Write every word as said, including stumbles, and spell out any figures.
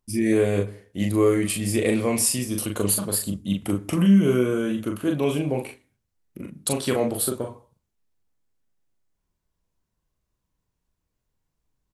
Et, euh, il doit utiliser N vingt-six, des trucs comme ça, parce qu'il il peut plus, euh, il peut plus être dans une banque tant qu'il rembourse pas.